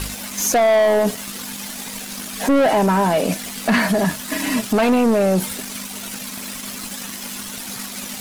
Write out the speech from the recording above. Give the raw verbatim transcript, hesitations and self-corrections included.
So, who am I? My name is